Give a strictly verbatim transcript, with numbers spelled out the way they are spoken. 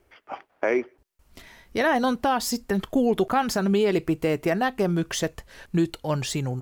Hei. Ja näin on taas sitten kuultu kansan mielipiteet ja näkemykset. Nyt on sinun